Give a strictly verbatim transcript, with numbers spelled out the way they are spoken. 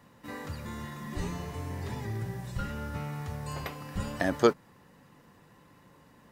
and put